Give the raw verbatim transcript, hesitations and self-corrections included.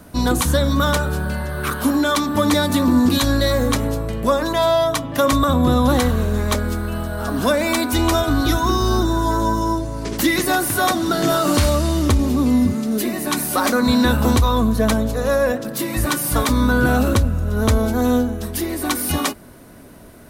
Nasema hakuna mponyaji mwingine Bwana kama wewe. I'm waiting on you, Jesus of my love. Jesus, bado ninakungoja, yeah. Jesus of my love.